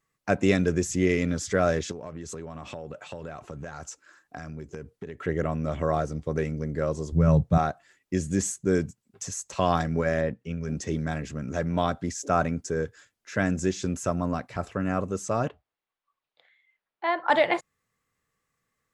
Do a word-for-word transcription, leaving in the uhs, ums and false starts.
at the end of this year in Australia, she'll obviously want to hold hold out for that, and with a bit of cricket on the horizon for the England girls as well. But is this the just time where England team management, they might be starting to transition someone like Catherine out of the side? Um, I don't necessarily